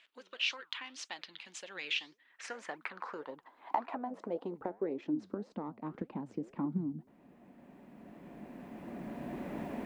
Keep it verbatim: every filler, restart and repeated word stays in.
With but short time spent in consideration, so Zeb concluded, and commenced making preparations for a stalk after Cassius Calhoun.